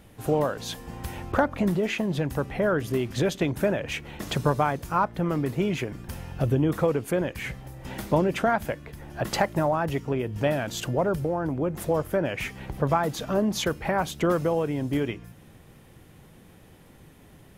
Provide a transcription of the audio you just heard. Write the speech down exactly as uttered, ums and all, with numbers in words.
floors. Prep conditions and prepares the existing finish to provide optimum adhesion of the new coated finish. Bonatraffic, a technologically advanced waterborne wood floor finish, provides unsurpassed durability and beauty.